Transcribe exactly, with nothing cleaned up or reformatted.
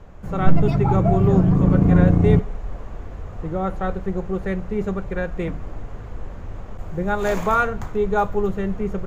seratus tiga puluh sobat kreatif, seratus tiga puluh sentimeter sobat kreatif, dengan lebar tiga puluh sentimeter sobat